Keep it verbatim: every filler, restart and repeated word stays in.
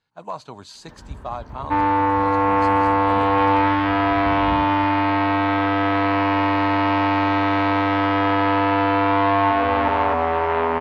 I've lost over sixty-five pounds.